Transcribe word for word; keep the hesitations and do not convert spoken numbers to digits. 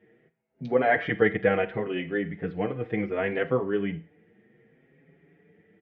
when I actually break it down, I totally agree, because one of the things that I never really